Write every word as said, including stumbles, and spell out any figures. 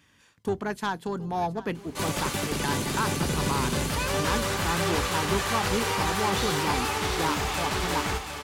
ถูกประชาชนมองว่าเป็นอุปสรรคในการตั้งรัฐบาลดังนั้นการโหวตนายกรอบนี้สวส่วนใหญ่อยากถอดพลัง